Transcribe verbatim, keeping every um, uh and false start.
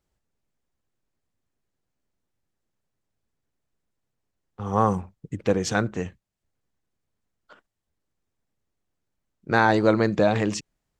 Ah, interesante. Nada, igualmente, Ángel.